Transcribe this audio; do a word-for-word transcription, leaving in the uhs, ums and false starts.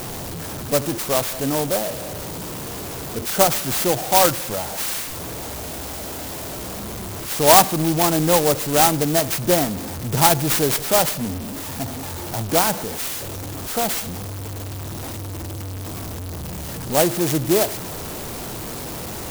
but to trust and obey. But trust is so hard for us. So often we want to know what's around the next bend. God just says, trust me. I've got this. Trust me. Life is a gift.